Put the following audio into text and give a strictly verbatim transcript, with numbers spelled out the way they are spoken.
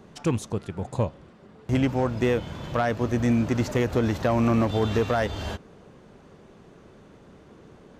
Customs কর্তৃপক্ষ। Heliport দিয়ে প্রায় প্রতিদিন তিরিশ থেকে চল্লিশটা, অন্য অন্য পোর্ট দিয়ে প্রায়